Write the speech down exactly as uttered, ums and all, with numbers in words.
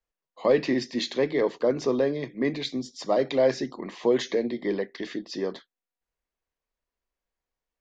Heute ist die Strecke auf ganzer Länge mindestens zweigleisig und vollständig elektrifiziert.